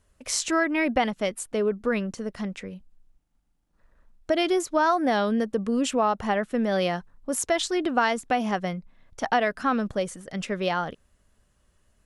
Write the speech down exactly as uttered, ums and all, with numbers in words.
extraordinary benefits they would bring to the country. But it is well known that the bourgeois paterfamilias was specially devised by heaven to utter commonplaces and triviality.